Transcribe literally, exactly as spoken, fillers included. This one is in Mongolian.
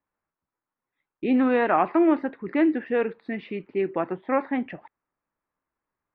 Энэ үеэр олон улсад хүлээн зөвшөөрөгдсөн шийдлийг боловсруулахын чухал